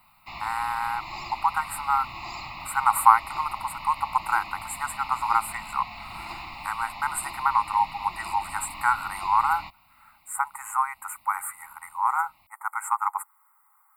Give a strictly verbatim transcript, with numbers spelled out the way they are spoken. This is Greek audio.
Ε, οπότε άρχισα να, σε ένα φάκελο να τοποθετώ τα πορτρέτα και σιγά σιγά να τα ζωγραφίζω. Ε, με ένα συγκεκριμένο τρόπο, μοτίβο βιαστικά γρήγορα, σαν τη ζωή τους που έφυγε γρήγορα, γιατί τα περισσότερα από αυτά